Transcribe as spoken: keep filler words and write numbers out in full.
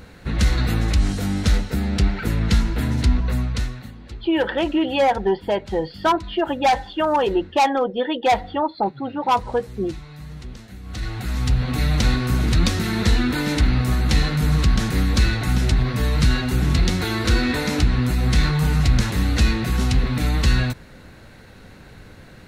Régulière de cette centuriation et les canaux d'irrigation sont toujours entretenus.